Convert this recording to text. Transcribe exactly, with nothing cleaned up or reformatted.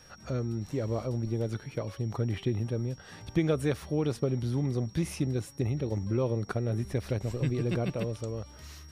ähm, die aber irgendwie die ganze Küche aufnehmen können. Die stehen hinter mir. Ich bin gerade sehr froh, dass man dem Zoomen so ein bisschen das, den Hintergrund blurren kann. Dann sieht es ja vielleicht noch irgendwie elegant aus, aber